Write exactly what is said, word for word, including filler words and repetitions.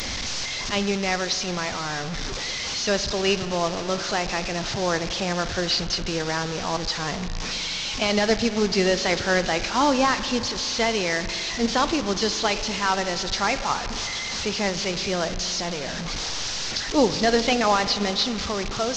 and you never see my arm. So it's believable, and it looks like I can afford a camera person to be around me all the time. And other people who do this, I've heard like, oh yeah, it keeps it steadier. And some people just like to have it as a tripod because they feel it's steadier. Ooh, another thing I wanted to mention before we close